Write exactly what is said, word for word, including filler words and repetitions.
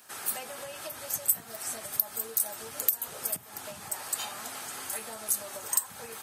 By the way, you can visit our website at w w w dot creative paint dot com or download mobile app for your